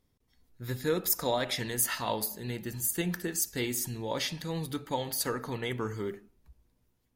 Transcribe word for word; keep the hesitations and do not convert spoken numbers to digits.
The Phillips Collection is housed in a distinctive space in Washington's DuPont Circle neighborhood.